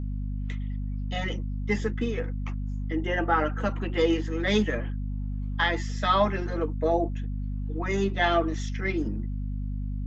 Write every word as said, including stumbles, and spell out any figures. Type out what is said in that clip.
and it disappeared. And then about a couple of days later, I saw the little boat way down the stream.